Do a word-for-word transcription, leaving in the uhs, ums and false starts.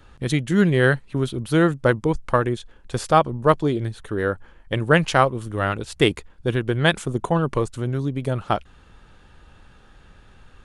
As he drew near, he was observed by both parties to stop abruptly in his career and wrench out of the ground a stake that had been meant for the corner post of a newly begun hut.